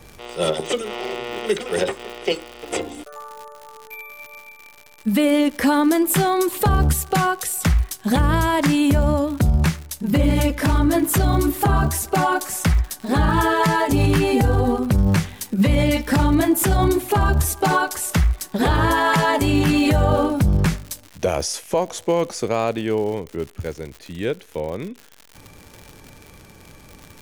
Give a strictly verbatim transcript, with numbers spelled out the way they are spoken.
Willkommen zum Foxbox Radio. Willkommen zum Foxbox Radio. Willkommen zum Foxbox Radio. Das Foxbox Radio wird präsentiert von